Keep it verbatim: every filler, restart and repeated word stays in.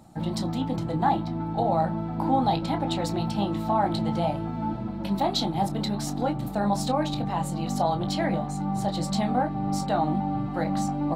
until deep into the night, or cool night temperatures maintained far into the day. Convention has been to exploit the thermal storage capacity of solid materials, such as timber, stone, bricks, or